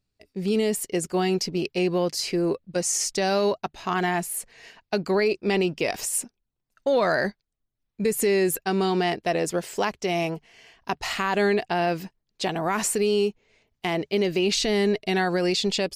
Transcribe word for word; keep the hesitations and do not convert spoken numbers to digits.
Venus is going to be able to bestow upon us a great many gifts. Or this is a moment that is reflecting a pattern of generosity and innovation in our relationships